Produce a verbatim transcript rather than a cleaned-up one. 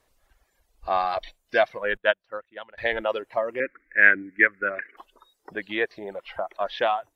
Uh, definitely a dead turkey. I'm going to hang another target and give the the guillotine a, tra- a shot.